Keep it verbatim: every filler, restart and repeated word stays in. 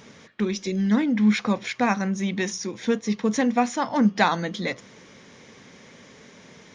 Durch den neuen Duschkopf sparen Sie bis zu vierzig Prozent Wasser und damit letztendlich